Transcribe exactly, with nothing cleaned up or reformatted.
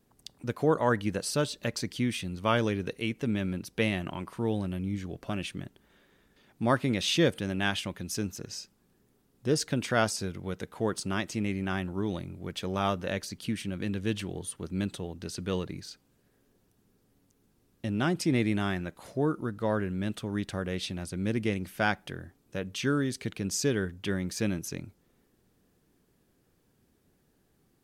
The court argued that such executions violated the Eighth Amendment's ban on cruel and unusual punishment, marking a shift in the national consensus. This contrasted with the court's nineteen eighty-nine ruling, which allowed the execution of individuals with mental disabilities. In nineteen eighty-nine, the court regarded mental retardation as a mitigating factor that juries could consider during sentencing.